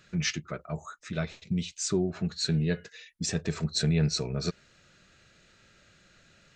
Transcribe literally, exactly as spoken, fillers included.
ein Stück weit auch vielleicht nicht so funktioniert, wie es hätte funktionieren sollen. Also